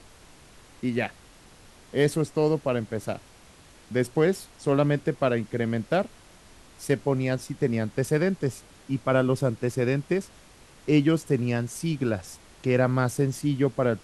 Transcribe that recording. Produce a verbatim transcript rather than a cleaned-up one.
Y ya. Eso es todo para empezar. Después, solamente para incrementar, se ponían si tenía antecedentes. Y para los antecedentes, ellos tenían siglas, que era más sencillo para el